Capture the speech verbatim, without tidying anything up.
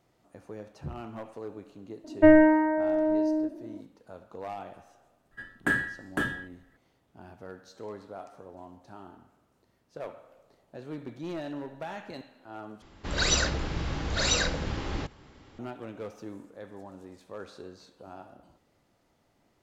If we have time, hopefully we can get to uh, his defeat of Goliath, someone we uh, have heard stories about for a long time. So, as we begin, we're back in... Um, I'm not going to go through every one of these verses. Uh,